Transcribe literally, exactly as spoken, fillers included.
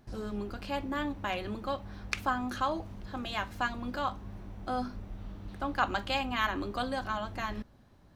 เออมึงก็แค่นั่งไปแล้วมึงก็ฟังเขาทำไมอยากฟังมึงก็เออต้องกลับมาแก้งานอ่ะมึงก็เลือกเอาแล้วกัน